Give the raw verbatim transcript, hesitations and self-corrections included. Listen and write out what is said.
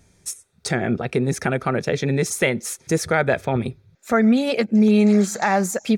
term, like in this kind of connotation, in this sense? Describe that for me. For me, it means, as people